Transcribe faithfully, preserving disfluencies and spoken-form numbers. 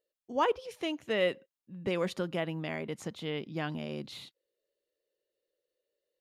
Why do you think that they were still getting married at such a young age?